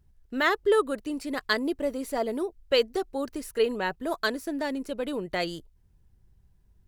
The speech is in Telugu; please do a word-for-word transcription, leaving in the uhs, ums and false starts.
మ్యాప్లో గుర్తించిన అన్ని ప్రదేశాలను పెద్ద పూర్తి స్క్రీన్ మ్యాప్లో అనుసంధానించబడి ఉంటాయి.